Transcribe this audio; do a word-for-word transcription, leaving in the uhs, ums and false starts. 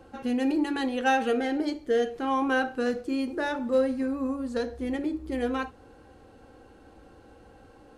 Tu ne m'y ne manieras jamais mes tétons, ma petite barboyouse, tu ne m'y tu ne m'as